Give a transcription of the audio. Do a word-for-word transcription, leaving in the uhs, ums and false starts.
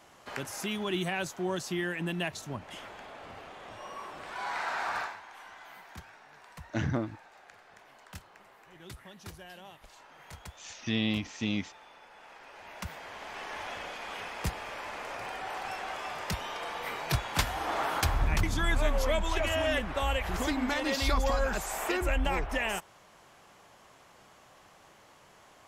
Let's see what he has for us here in the next one. Hey, those punches add up. Sim, sim. Frazier is in trouble oh, again. You thought it you couldn't get any worse. Like it's a knockdown.